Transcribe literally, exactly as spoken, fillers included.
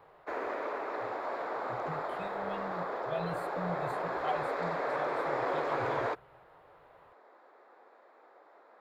McEwen Valley School District High School is also located here.